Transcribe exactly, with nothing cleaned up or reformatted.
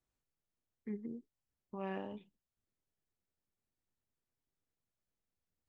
Ujú. Pues,